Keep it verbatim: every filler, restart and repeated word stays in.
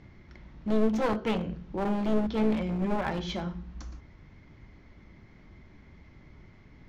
Ling Tze Peng, Wong Lin Ken and Noor Aishah.